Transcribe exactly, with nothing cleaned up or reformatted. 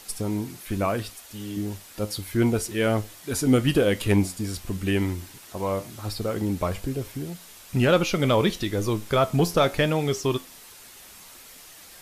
dann vielleicht, die dazu führen, dass er es immer wieder erkennt, dieses Problem. Aber hast du da irgendwie ein Beispiel dafür? Ja, da bist du schon genau richtig. Also gerade Mustererkennung ist so